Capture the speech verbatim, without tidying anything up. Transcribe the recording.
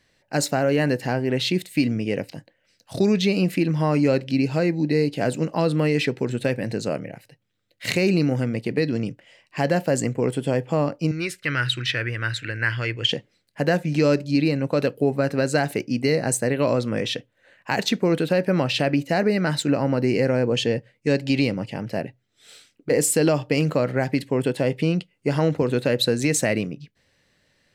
از فرایند تغییر شیفت فیلم میگرفتن. خروجی این فیلم ها یادگیری هایی بوده که از اون آزمایش و پروتوتایپ انتظار میرفته. خیلی مهمه که بدونیم هدف از این پروتوتایپ ها این نیست که محصول شبیه محصول نهایی باشه. هدف یادگیری نکات قوت و ضعف ایده از طریق آزمایشه. هرچی پروتوتایپ ما شبیه تر به محصول آماده ای ارائه باشه، یادگیری ما کمتره. به اصطلاح به این کار رپید پروتوتایپینگ یا همون پروتوتایپ سازی سریع میگیم.